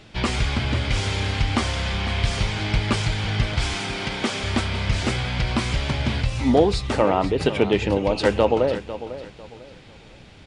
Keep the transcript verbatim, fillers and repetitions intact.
Most karambits, the traditional ones, are double A.